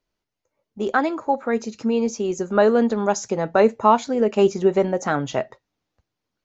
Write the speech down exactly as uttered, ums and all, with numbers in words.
The unincorporated communities of Moland and Ruskin are both partially located within the township.